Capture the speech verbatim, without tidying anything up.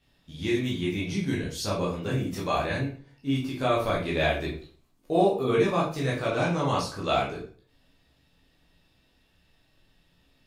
yirmi yedinci günün sabahından itibaren itikafa girerdi. O öğle vaktine kadar namaz kılardı.